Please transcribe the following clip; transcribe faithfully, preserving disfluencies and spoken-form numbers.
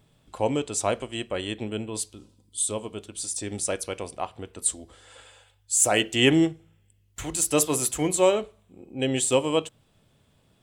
Comet, das Hyper-V, bei jedem Windows-Server-Betriebssystem seit zweitausendacht mit dazu. Seitdem tut es das, was es tun soll, nämlich Server